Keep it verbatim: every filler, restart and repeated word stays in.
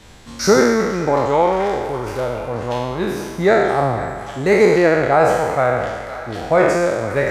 Schönen Buongiorno und Buongiorno hier am legendären Geisterausfall heute um sechs